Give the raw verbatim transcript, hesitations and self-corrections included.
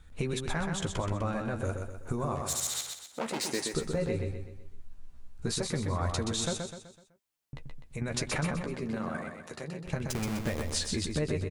He was pounced upon by another, who asked, "What is this but bedding?" The second writer was so in that it cannot be denied that any planting in beds is bedding.